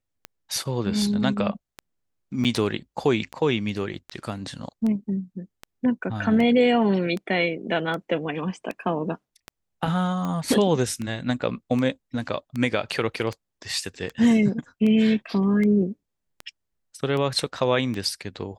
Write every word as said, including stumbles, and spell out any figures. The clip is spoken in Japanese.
そうでうすね。なんん。か、緑、濃い、濃い緑っていう感じの。うんうんうん。なんかカはい。メレオンみたいだなって思いました、顔が。ああ、そうですね。なんか、お目、なんか、目がキョロキョロってしてて、はい。えー、かわいい。それはちょっと可愛いんですけど、